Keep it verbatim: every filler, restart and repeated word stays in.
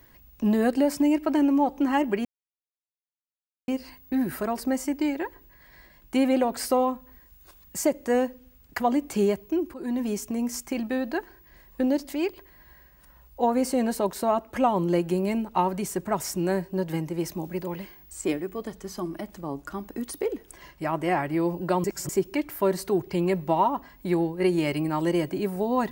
Nødløsninger på denne måten her blir uforholdsmessig dyre. De vil også sette kvaliteten på undervisningstilbudet under tvil. Og vi synes også at planleggingen av disse plassene nødvendigvis må bli dårlig. Ser du på dette som et valgkamputspill? Ja, det er det jo ganske sikkert, for Stortinget ba jo regjeringen allerede i vår